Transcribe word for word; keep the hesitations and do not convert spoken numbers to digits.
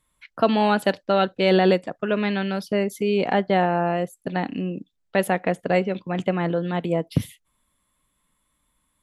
cómo va a ser todo al pie de la letra. Por lo menos no sé si allá, es tra- mm, pues acá es tradición como el tema de los mariachis.